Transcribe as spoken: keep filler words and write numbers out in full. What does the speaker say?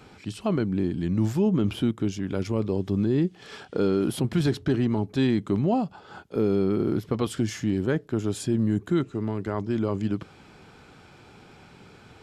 l'histoire, même les, les nouveaux, même ceux que j'ai eu la joie d'ordonner, euh, sont plus expérimentés que moi. Euh, c'est pas parce que je suis évêque que je sais mieux qu'eux comment garder leur vie de...